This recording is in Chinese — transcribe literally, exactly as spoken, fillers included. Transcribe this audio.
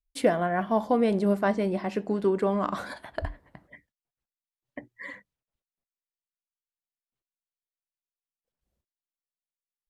选了，然后后面你就会发现你还是孤独终老。